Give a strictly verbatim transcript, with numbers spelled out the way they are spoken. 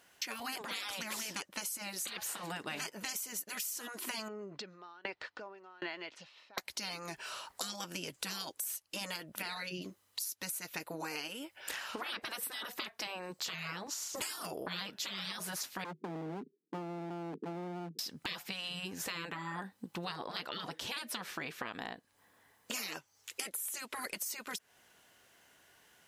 show it right. clearly that this is absolutely that this is there's something demonic going on, and it's affecting all of the adults in a very specific way. Right, but it's not affecting Giles. No. Right? Giles is from Buffy, Xander, well, like all the kids are free from it. Yeah. It's super, it's super